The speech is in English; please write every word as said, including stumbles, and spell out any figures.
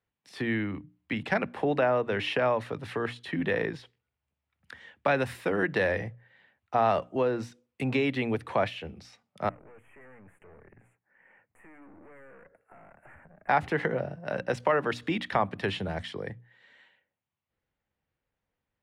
to be kind of pulled out of their shell for the first two days. By the third day, uh, was engaging with questions, uh, or sharing stories, to where uh, after, uh, as part of our speech competition, actually,